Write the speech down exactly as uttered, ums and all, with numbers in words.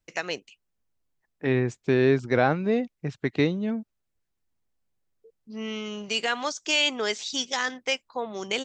Exactamente. Este es grande, es pequeño, Mm, digamos que no es gigante como un